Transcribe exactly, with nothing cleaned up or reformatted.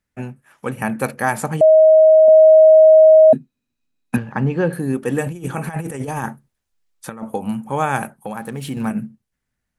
บริหารจัดการทรัพยากรเอออันนี้ก็คือเป็นเรื่องที่ค่อนข้างที่จะยากสำหรับผมเพราะว่าผมอาจจะไม่ชินมัน